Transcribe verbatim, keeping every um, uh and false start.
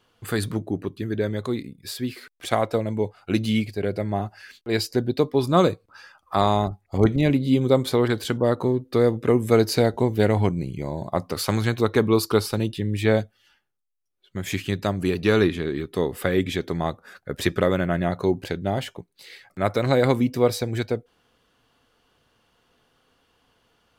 Facebooku pod tím videem jako svých přátel nebo lidí, které tam má, jestli by to poznali. A hodně lidí mu tam psalo, že třeba jako to je opravdu velice jako věrohodný. Jo? A to, samozřejmě to také bylo zkreslený tím, že jsme všichni tam věděli, že je to fake, že to má připravené na nějakou přednášku. Na tenhle jeho výtvor se můžete